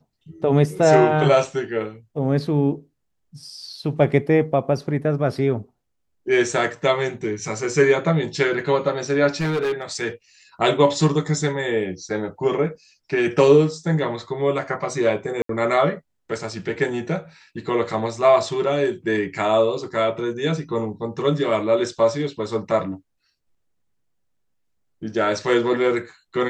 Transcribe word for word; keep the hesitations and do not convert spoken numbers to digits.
Tome Su esta, plástico. tome su, su paquete de papas fritas vacío. Exactamente, o sea, se- sería también chévere, como también sería chévere, no sé, algo absurdo que se me, se me ocurre, que todos tengamos como la capacidad de tener una nave, pues así pequeñita, y colocamos la basura de, de cada dos o cada tres días y con un control llevarla al espacio y después soltarlo. Y ya después volver con